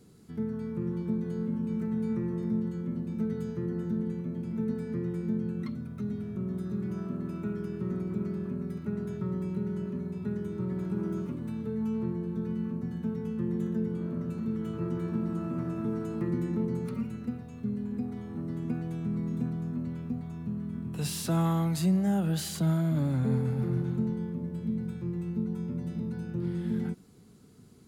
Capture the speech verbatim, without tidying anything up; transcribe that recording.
The songs you never sung,